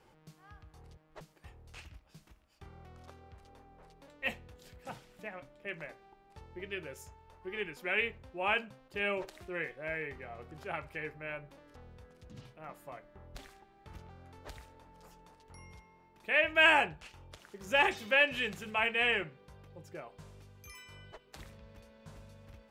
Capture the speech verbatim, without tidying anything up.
Eh, God damn it. Hey, man. We can do this. We can do this. Ready? One, two, three. There you go. Good job, caveman. Oh, fuck. Caveman! Exact vengeance in my name. Let's go.